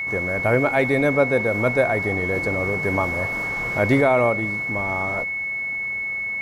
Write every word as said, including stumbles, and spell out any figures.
တင်မယ်ဒါပေမဲ့ item နဲ့ပတ်သက်တဲ့ method item တွေလည်းကျွန်တော်တို့တင်ပါမယ်အဓိကတော့ဒီမှာ